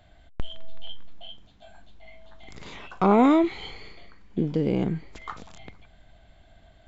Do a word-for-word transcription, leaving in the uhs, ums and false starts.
А, Д.